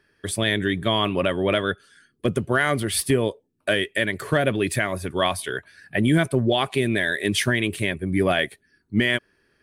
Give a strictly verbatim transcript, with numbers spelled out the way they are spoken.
Landry gone, whatever, whatever. But the Browns are still a, an incredibly talented roster. And you have to walk in there in training camp and be like, man,